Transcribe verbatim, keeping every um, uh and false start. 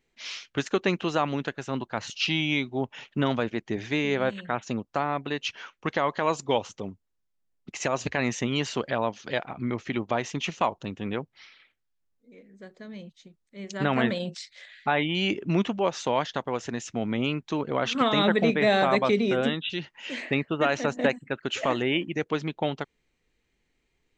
Por isso que eu tento usar muito a questão do castigo, não vai ver T V, vai Sim. ficar sem o tablet, porque é algo que elas gostam. E que se elas ficarem sem isso, ela, é, a- meu filho vai sentir falta, entendeu? Exatamente, Não, mas exatamente. aí, muito boa sorte, tá, para você nesse momento. Eu acho que Ah, tenta conversar obrigada, querido. bastante, tenta usar essas técnicas que eu te falei e depois me conta